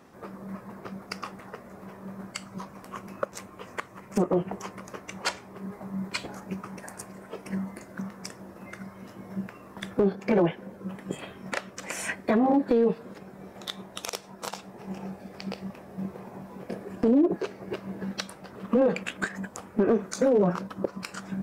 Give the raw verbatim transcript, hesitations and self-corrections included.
Mm-mm. Ừ, cái đồ này chấm món tiêu. Ừ. Ừ. Ừ. Ừ.